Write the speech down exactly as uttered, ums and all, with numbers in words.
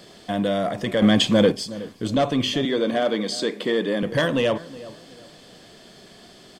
And uh, I think I mentioned that it's there's nothing shittier than having a sick kid. And apparently I